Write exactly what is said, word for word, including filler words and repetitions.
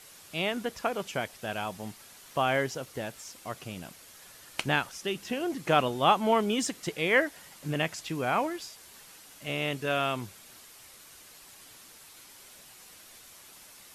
and the title track to that album, Fires of Death's Arcanum. Now, stay tuned. Got a lot more music to air in the next two hours. And, um...